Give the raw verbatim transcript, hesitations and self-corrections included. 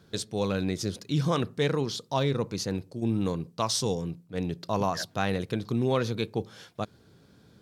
puolelle, niin ihan perus aerobisen kunnon taso on mennyt alaspäin. Eli nyt kun nuorisokin, kun